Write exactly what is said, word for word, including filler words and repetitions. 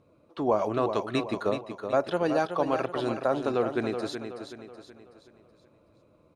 actuar una autocrítica, va treballar com a representant de l'organització.